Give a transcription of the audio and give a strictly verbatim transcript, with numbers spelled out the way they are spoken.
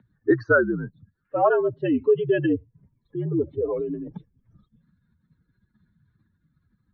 ਇੱਕ ਸਾਈਜ਼ ਦੇ ਨੇ ਸਾਰੇ ਬੱਚੇ ਇੱਕੋ ਜਿਹੇ ਨੇ ਤਿੰਨ ਬੱਚੇ ਹੋਲੇ ਨੇ